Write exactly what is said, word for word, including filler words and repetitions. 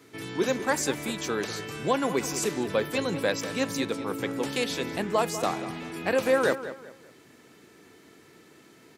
With impressive features, One Oasis Cebu by Philinvest gives you the perfect location and lifestyle at a very